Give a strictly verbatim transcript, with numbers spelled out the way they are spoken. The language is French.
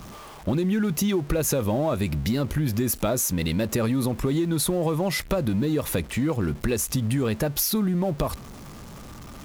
On est mieux loti aux places avant, avec bien plus d'espace, mais les matériaux employés ne sont en revanche pas de meilleure facture, le plastique dur est absolument partout.